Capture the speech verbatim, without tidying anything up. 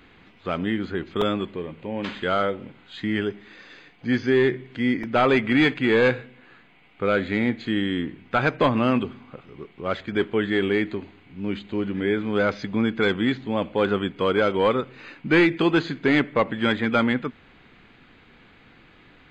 os amigos Refran, doutor Antônio, Tiago, Shirley, dizer que da alegria que é para a gente estar tá retornando. Eu acho que depois de eleito no estúdio mesmo, é a segunda entrevista, uma após a vitória e agora. Dei todo esse tempo para pedir um agendamento.